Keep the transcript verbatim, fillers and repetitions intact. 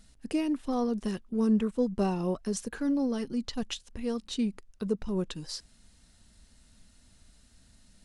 Again followed that wonderful bow as the colonel lightly touched the pale cheek of the poetess.